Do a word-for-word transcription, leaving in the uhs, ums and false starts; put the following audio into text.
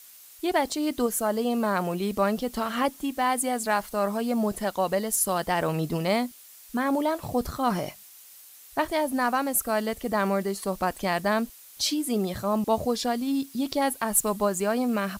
یه بچه دو ساله معمولی با اینکه تا حدی بعضی از رفتارهای متقابل ساده رو میدونه، معمولاً خودخواهه. وقتی از نوام اسکارلت که در موردش صحبت کردم چیزی میخوام، با خوشحالی یکی از اسباب بازی‌های محبوب